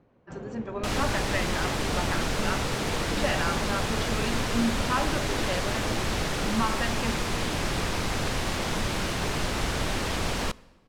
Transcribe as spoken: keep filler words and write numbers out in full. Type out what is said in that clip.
Ad esempio quando sono andata a Creta in vacanza, c'era una piacevole un caldo piacevole, ma perché